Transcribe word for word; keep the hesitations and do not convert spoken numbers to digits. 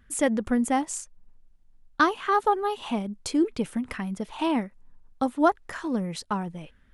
said the princess. "I have on my head two different kinds of hair. Of what colors are they?"